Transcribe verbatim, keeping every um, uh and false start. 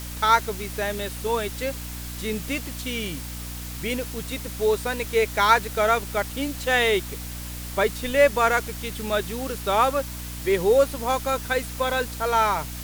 खाक विषयमे सोचि चिन्तित छी। बिन उचित पोषणके काज करब कठिन छैक। पछिले बरख किछु मजूर सब बेहोश भऽ कऽ खसि पड़ल छलाह।